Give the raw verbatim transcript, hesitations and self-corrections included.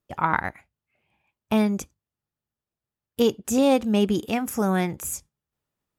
are. And it did maybe influence